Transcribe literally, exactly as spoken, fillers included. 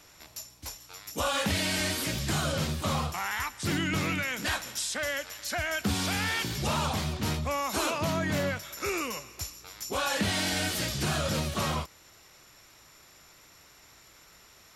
What is it good for? Absolutely. Never. Say it, say it, say it. War. Uh-huh, uh. yeah. Uh. What is it good for?